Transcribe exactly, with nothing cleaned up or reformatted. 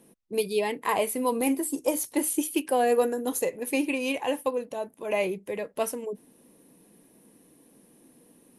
me llevan a ese momento así específico de cuando, no sé, me fui a inscribir a la facultad por ahí, pero paso mucho.